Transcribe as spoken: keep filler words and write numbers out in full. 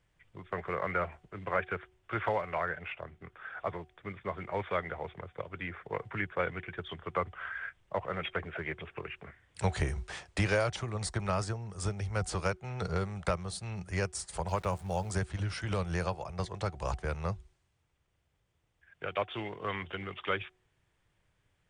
sozusagen an der, im Bereich der P V-Anlage entstanden. Also zumindest nach den Aussagen der Hausmeister. Aber die Polizei ermittelt jetzt und wird dann auch ein entsprechendes Ergebnis berichten. Okay. Die Realschule und das Gymnasium sind nicht mehr zu retten. Ähm, da müssen jetzt von heute auf morgen sehr viele Schüler und Lehrer woanders untergebracht werden, ne? Ja, dazu ähm, werden wir uns gleich